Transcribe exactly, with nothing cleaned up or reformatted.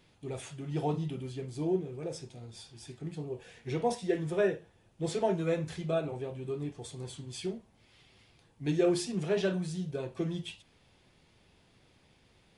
de, la, de l'ironie de Deuxième Zone. Voilà, c'est ces comics sont... Et je pense qu'il y a une vraie, non seulement une haine tribale envers Dieudonné pour son insoumission, mais il y a aussi une vraie jalousie d'un comique